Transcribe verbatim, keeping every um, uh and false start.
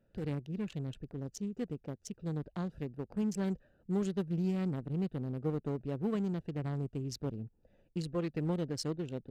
Той реагираше на шпекулациите дека циклонот Алфред во Квинсленд може да влијае на времето на неговото објавување на федералните избори. Изборите мора да се одржат